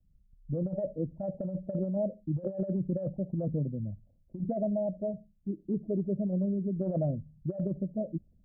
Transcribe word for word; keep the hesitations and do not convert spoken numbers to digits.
दोनों का एक साथ कनेक्ट कर देना और इधर वाला भी सिरा उसको खुला छोड़ देना। फिर क्या करना है आपको कि इस तरीके से मैंने ये जो दो बनाए, जो आप देख सकते हैं